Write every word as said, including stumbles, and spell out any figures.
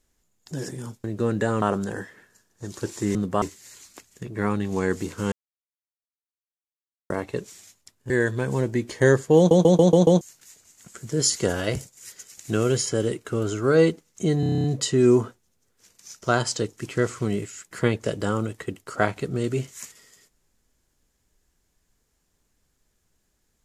There you go. I'm going down bottom there and put the in the bottom the grounding wire behind the bracket. Here, might want to be careful for this guy. Notice that it goes right into plastic. Be careful when you crank that down, it could crack it maybe.